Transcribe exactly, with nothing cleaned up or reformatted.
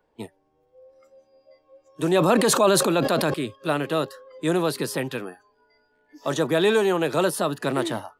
दुनिया भर के स्कॉलर्स को लगता था कि प्लैनेट अर्थ यूनिवर्स के सेंटर में, और जब गैलीलियो ने उन्हें गलत साबित करना चाहा